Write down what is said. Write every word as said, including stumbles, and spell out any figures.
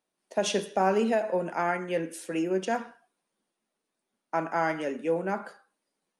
Tá sibh bailithe ón airneall phríomhaide, an airneall Eonaich